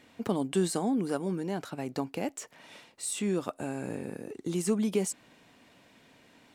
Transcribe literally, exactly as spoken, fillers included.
Pendant deux ans, nous avons mené un travail d'enquête sur euh, les obligations